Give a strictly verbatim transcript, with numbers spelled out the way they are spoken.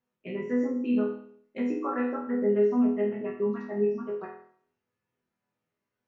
En ese sentido, es incorrecto pretender someter mediante un mecanismo de